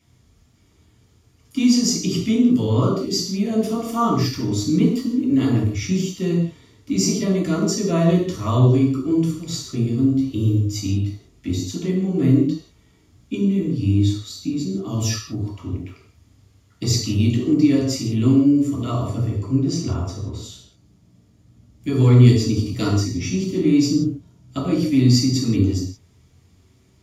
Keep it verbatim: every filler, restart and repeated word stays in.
Dieses Ich Bin-Wort ist wie ein Verfahrensstoß mitten in einer Geschichte, die sich eine ganze Weile traurig und frustrierend hinzieht, bis zu dem Moment, in dem Jesus diesen Ausspruch tut. Es geht um die Erzählung von der Auferweckung des Lazarus. Wir wollen jetzt nicht die ganze Geschichte lesen, aber ich will sie zumindest